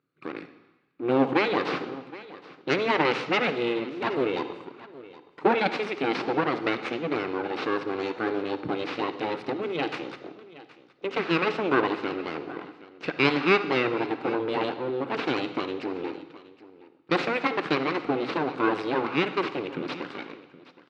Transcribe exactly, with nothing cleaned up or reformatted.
کنه. نوعیش یعنی یه رهبر نمونه کل چیزی که اشتباه از بچگی در مورد سازمان‌های قانونی پلیسیت گرفته بود یه چیز بود. این که همه‌شون باید فهمیدن بود که الحق در مورد کلمبیای اون موقع صحیح‌ترین جمله بود. به صورت به خدمت پلیس‌ها و قاضی‌ها و هر کس که میتونست بخره.